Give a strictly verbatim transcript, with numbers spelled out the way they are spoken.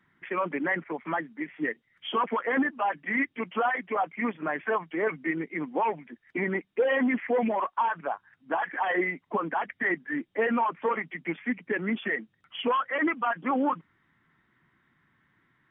On the ninth of March this year. So for anybody to try to accuse myself to have been involved in any form or other that I conducted any authority to seek permission. So anybody who would